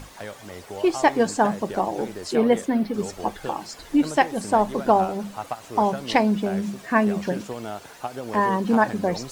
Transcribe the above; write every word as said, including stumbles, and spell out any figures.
If you set yourself a goal, so you're listening to this podcast, you've set yourself a goal of changing how you drink, and you might be very